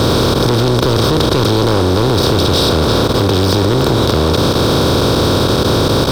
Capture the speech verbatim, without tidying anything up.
Roedd yn gorfod delio'n aml wythnos nesaf, ond oedd hi ddim yn gwybod.